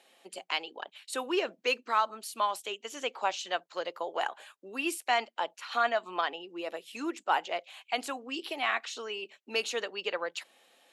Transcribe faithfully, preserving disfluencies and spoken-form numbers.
to anyone. So we have big problems, small state. This is a question of political will. We spend a ton of money. We have a huge budget. And so we can actually make sure that we get a return